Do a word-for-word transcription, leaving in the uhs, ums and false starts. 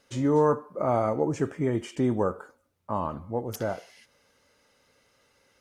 Your uh, what was your PhD work on? What was that?